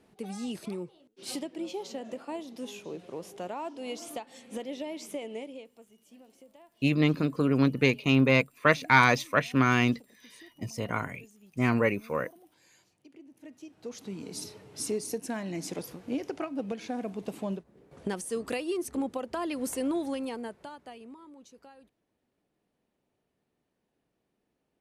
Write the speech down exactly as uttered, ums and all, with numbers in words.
Ти в їхню. Сюди приїжджаєш і віддихаєш душою просто, радуєшся, заряджаєшся енергією, позитивом. Evening concluded, went to bed, came back, fresh eyes, fresh mind, and said, all right, now I'm ready for it. То, что есть, социальное сиротство. И это, правда, большая работа фонда. На всеукраїнському порталі усиновлення на тата і маму чекають